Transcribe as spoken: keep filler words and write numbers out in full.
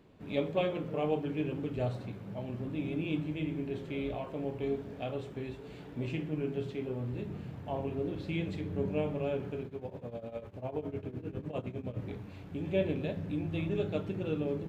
Employment probability ரொம்ப ஜாஸ்தி. அவங்களுக்கு வந்து any engineering industry, automotive, aerospace, machine tool இண்டஸ்ட்ரியில் வந்து அவங்களுக்கு வந்து சிஎன்சி ப்ரோக்ராமராக இருக்கிறதுக்கு ப்ராபபிலிட்டி வந்து ரொம்ப அதிகமாக இருக்குது. இங்கேன்னு இல்லை, இந்த இதில் கற்றுக்கிறதுல வந்து